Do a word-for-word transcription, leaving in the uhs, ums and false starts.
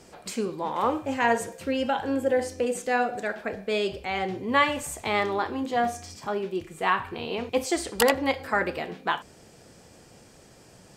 too long. It has three buttons that are spaced out that are quite big and nice, and let me just tell you the exact name. It's just Rib Knit Cardigan. That's